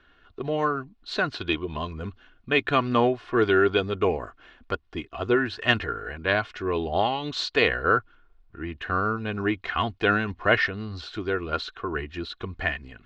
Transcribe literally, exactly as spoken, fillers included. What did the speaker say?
The more sensitive among them may come no further than the door, but the others enter, and after a long stare return and recount their impressions to their less courageous companion.